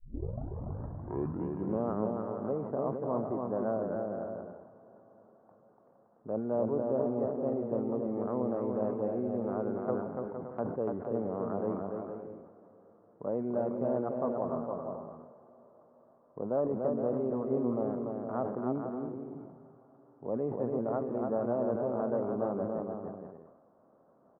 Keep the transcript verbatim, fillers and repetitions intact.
والإجماع ليس أصلا في الدلالة، بل لا بد أن يستند المجمعون إلى دليل على الحكم حتى يجتمعوا عليه، وإلا كان خطأ. وذلك الدليل إما عقلي وليس في العقل دلالة على إمامته،